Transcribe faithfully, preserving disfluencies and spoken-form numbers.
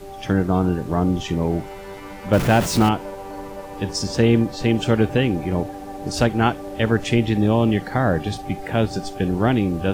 turn it on and it runs, you know. But that's not, it's the same same sort of thing, you know. It's like not ever changing the oil in your car. Just because it's been running doesn't